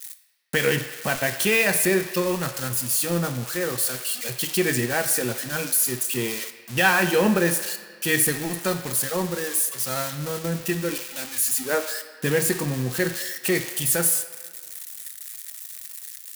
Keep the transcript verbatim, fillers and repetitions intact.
Pero ¿y para qué hacer toda una transición a mujer? O sea, ¿a qué quieres llegar? Si a la final, si es que ya hay hombres que se gustan por ser hombres, o sea, no, no entiendo el- la necesidad de verse como mujer, que quizás